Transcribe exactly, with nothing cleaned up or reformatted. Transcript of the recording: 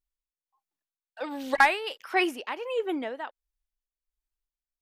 Right? Crazy. I didn't even know that